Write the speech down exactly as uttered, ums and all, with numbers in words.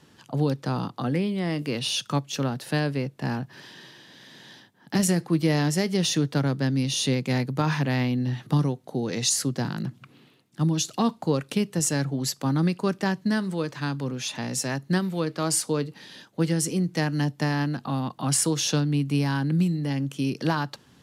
volt a, a lényeg, és kapcsolatfelvétel. Ezek ugye az Egyesült Arab Emírségek, Bahrein, Marokkó és Szudán. Na most akkor, kétezer-húszban, amikor tehát nem volt háborús helyzet, nem volt az, hogy, hogy az interneten, a, a social médián mindenki lát